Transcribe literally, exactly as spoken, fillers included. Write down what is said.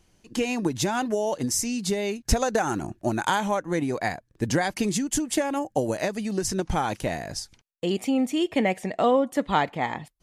Game with John Wall and C J Toledano on the iHeartRadio app, the DraftKings YouTube channel, or wherever you listen to podcasts. A T and T connects an ode to podcasts.